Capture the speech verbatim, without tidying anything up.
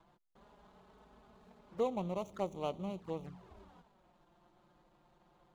Дома, ну рассказывай одно и то же.